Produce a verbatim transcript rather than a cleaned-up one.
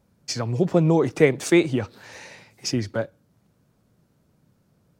He says, I'm hoping not to tempt fate here. He says, but